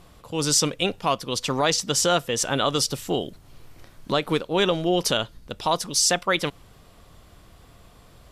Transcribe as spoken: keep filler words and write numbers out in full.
causes some ink particles to rise to the surface and others to fall. Like with oil and water, the particles separate and